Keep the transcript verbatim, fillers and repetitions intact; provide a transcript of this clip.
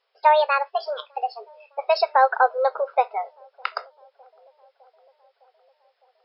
Story about a fishing expedition. The fisher folk of Nuku Fitu.